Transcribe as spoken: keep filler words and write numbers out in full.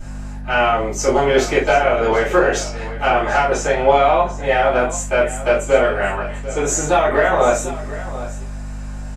Um, so let me just get that out of the way first. Um, how to sing well, yeah, that's that's that's better grammar. So this is not a grammar lesson.